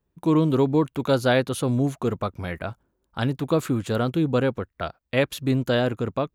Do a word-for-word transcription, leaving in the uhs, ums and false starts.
करून रोबोट तुका जाय तसो मूव्ह करपाक मेळटा, आनी तुका फ्युचरांतूय बरें पडटा, ऍप्स बीन तयार करपाक